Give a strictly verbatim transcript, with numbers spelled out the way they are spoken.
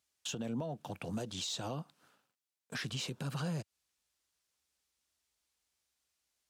Personnellement, quand on m'a dit ça, j'ai dit c'est pas vrai.